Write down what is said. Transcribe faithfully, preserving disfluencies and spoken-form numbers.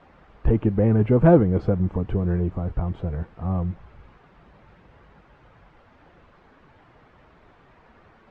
take advantage of having a seven foot, two hundred eighty-five pound center. Um,